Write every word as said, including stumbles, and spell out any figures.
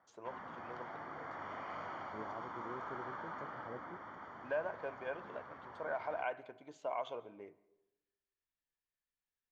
بس الموقف في دماغي لحد دلوقتي. بيعرضوا ايه تلفزيون في الحاجات دي؟ لا لا، كان بيعرضوا، لا كنت بتفرج على حلقة عادي، كانت بتيجي الساعة عشرة بالليل.